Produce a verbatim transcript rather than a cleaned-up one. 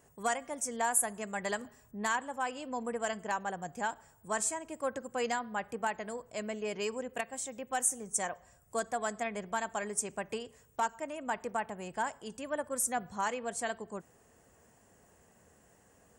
వరంగల్ జిల్లా సంగెం మండలం నార్లవాయి ముమ్మిడివరం గ్రామాల మధ్య వర్షానికి కొట్టుకుపోయిన మట్టిబాటను ఎమ్మెల్యే రేవూరి ప్రకాష్ రెడ్డి పరిశీలించారు. కొత్త వంతెన నిర్మాణ పనులు చేపట్టి పక్కనే మట్టిబాట వేయగా ఇటీవల కురిసిన భారీ వర్షాలకు